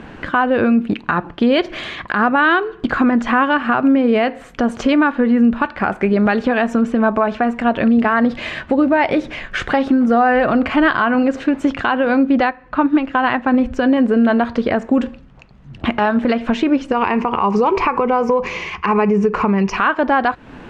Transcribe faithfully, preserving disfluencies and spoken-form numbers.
gerade irgendwie abgeht. Aber die Kommentare haben mir jetzt das Thema für diesen Podcast gegeben, weil ich auch erst so ein bisschen war, boah, ich weiß gerade irgendwie gar nicht, worüber ich sprechen soll und keine Ahnung, es fühlt sich gerade irgendwie, da kommt mir gerade einfach nichts so in den Sinn. Dann dachte ich erst, gut, ähm, vielleicht verschiebe ich es auch einfach auf Sonntag oder so, aber diese Kommentare da, dachte